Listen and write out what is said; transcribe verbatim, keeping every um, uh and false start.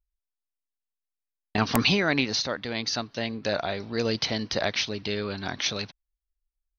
Now from here I need to start doing something that I really tend to actually do and actually